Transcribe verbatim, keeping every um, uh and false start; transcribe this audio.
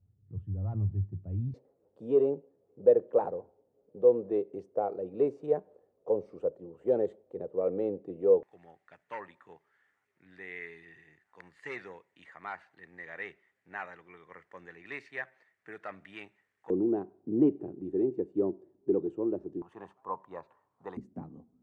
Los ciudadanos de este país quieren ver claro dónde está la Iglesia con sus atribuciones que naturalmente yo como católico le concedo y jamás les negaré nada de lo que le corresponde a la Iglesia, pero también con una neta diferenciación de lo que son las atribuciones propias del Estado.